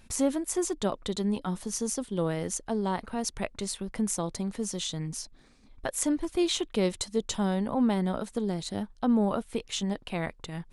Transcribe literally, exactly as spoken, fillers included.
Services adopted in the offices of lawyers are likewise practised with consulting physicians, but sympathy should give to the tone or manner of the latter a more affectionate character,